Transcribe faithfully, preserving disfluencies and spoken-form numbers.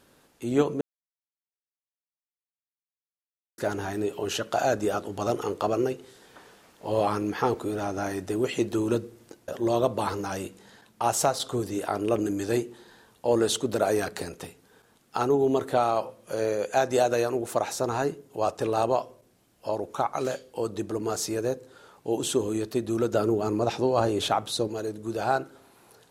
iyo kan haynay oo shaqo aad iyo aad u badan aan qabanay oo aan maxaan ku iraahdaa de wixii dawlad looga baahnay asaaskoodii aan la nimiday oo la isku dar ayaa keentay anigu marka aad iyo aad ayaan ugu faraxsanahay waa tilaabo oo rukac leh oo diblomaasiyadeed oo u soo hoyatay dawladda anigu aan madaxda u ahay shacabka Soomaaliyeed guud ahaan